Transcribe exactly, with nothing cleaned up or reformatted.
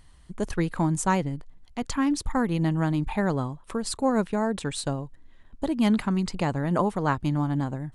The three coincided, at times parting and running parallel for a score of yards or so, but again coming together and overlapping one another.